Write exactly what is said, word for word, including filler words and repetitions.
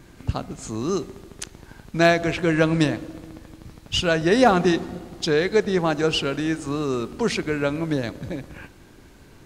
他的字，那个是个人名，是啊，一样的。这个地方叫舍利子，不是个人名。